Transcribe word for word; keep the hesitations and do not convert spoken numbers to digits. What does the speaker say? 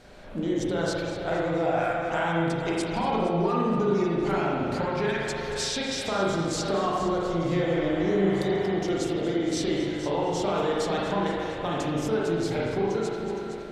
News desk over there, and it's part of a one billion pound project, six thousand staff working here in a new headquarters for the B B C alongside its iconic nineteen thirties headquarters.